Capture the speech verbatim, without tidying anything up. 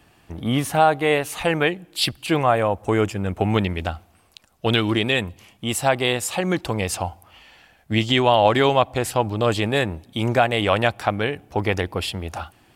이삭의 삶을 집중하여 보여주는 본문입니다. 오늘 우리는 이삭의 삶을 통해서 위기와 어려움 앞에서 무너지는 인간의 연약함을 보게 될 것입니다.